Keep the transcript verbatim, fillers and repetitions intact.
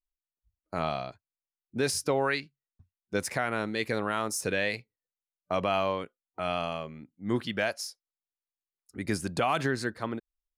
uh, this story that's kind of making the rounds today about um, Mookie Betts, because the Dodgers are coming